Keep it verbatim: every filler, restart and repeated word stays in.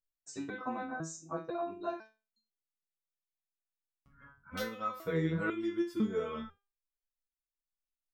Herzlich willkommen heißen heute Abend live. Hallo Raphael, hallo liebe Zuhörer.